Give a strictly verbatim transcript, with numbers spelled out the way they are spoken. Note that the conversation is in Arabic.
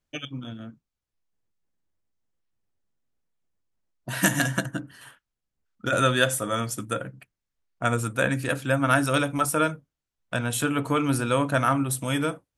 فعلاً. لا ده بيحصل، انا مصدقك. انا صدقني في افلام، انا عايز اقول لك مثلا، انا شيرلوك هولمز اللي هو كان عامله اسمه ايه ده،